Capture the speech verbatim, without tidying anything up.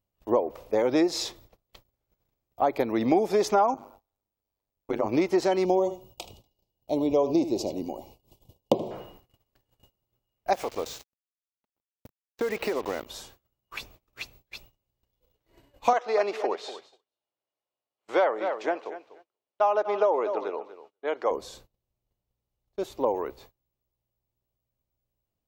rope. There it is. I can remove this now. We don't need this anymore. And we don't need this anymore. Effortless. thirty kilograms. Hardly any force. Very, Very gentle. gentle. Now let me lower it a little. There it goes. Just lower it.